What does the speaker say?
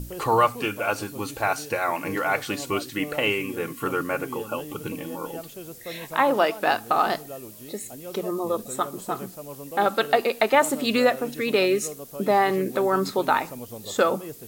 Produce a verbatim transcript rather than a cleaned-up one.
corrupted as it was passed down, and you're actually supposed to be paying them for their medical help within Nimworld. I like that thought. Just give them a little something, something. Uh, but I, I guess if you do that for three days, then the worms will die. So